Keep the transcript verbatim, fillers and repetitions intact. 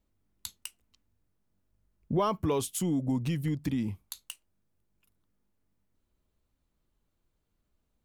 one plus two go give you three.